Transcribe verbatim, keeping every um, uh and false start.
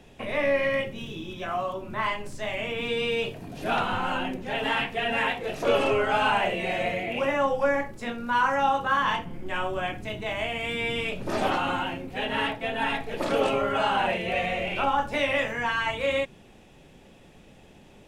Hear the old man say, John Kanaka-Naka-Toorai. We'll work tomorrow, but no work today. John Kanaka-Naka-Toorai. Oh, Toorai.